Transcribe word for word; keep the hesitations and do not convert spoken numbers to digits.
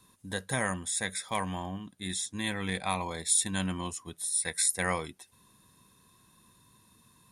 The term sex hormone is nearly always synonymous with sex steroid.